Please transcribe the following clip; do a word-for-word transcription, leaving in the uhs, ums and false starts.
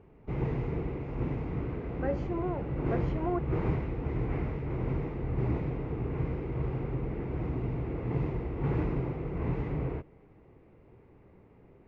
Почему? Почему?